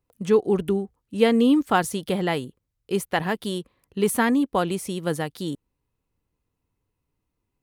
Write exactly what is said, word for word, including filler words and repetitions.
جو اردو یا نیم فارسی کہلائی اس طرح کی لسانی پالیسی وضع کی ۔